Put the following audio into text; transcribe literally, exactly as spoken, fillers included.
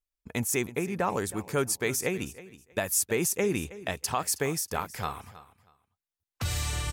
and save eighty dollars with code space eighty. That's space eighty at Talkspace dot com.